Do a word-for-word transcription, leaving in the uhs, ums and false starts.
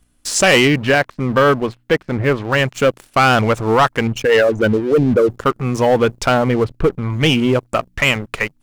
Say, Jackson Bird was fixing his ranch up fine with rocking chairs and window curtains all the time he was putting me up the pancake